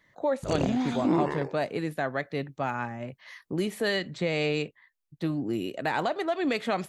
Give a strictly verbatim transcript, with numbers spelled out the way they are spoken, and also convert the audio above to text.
course, on YouTube on Alter, but it is directed by Lisa J. Dooley. Now, let me let me make sure I'm